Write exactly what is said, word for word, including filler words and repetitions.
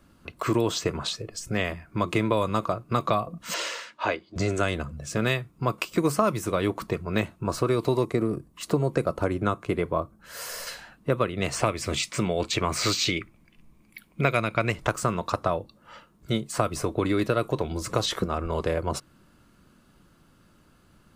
苦労してましてですね。まあ現場は中、中、はい、人材なんですよね。まあ結局サービスが良くてもね、まあそれを届ける人の手が足りなければ、やっぱりね、サービスの質も落ちますし、なかなかね、たくさんの方を、にサービスをご利用いただくことも難しくなるので、まあ、